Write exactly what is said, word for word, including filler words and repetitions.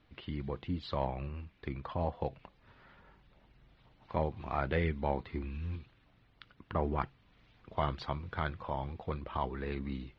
คีบทที่สองถึงข้อหกก็ได้บอกถึงประวัติความสำคัญของคนเผ่าเลวี